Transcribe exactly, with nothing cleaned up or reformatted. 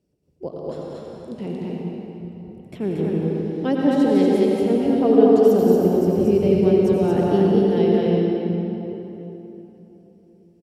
Well, okay. Currently. My question is, can you hold on to someone because of who they once were, even though